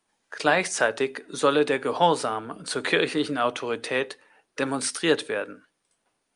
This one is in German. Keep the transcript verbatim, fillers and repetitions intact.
Gleichzeitig solle der Gehorsam zur kirchlichen Autorität demonstriert werden.